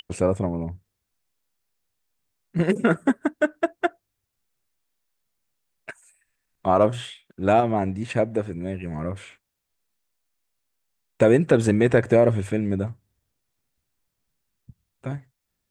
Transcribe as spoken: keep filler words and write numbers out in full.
مسلسلات رمضان. معرفش، لا ما عنديش هبدة في دماغي، معرفش. طب انت بذمتك تعرف الفيلم ده؟ طيب.